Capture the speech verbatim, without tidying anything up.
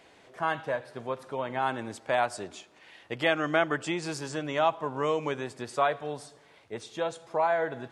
context of what's going on in this passage. Again, remember, Jesus is in the upper room with his disciples. It's just prior to the